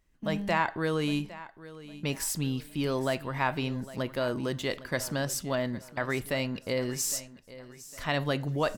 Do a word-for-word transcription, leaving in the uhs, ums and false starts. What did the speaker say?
Like that really, like that really makes me feel like we're having like a legit Christmas when everything is kind of like what